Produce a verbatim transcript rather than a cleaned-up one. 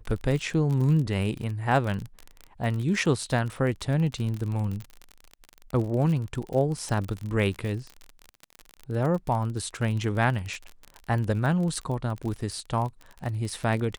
perpetual moon day in heaven, and you shall stand for eternity in the moon. A warning to all Sabbath breakers. Thereupon the stranger vanished, and the man was caught up with his stock and his faggot